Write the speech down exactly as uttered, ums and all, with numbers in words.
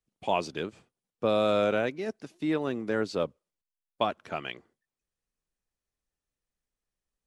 positive, but I get the feeling there's a but coming.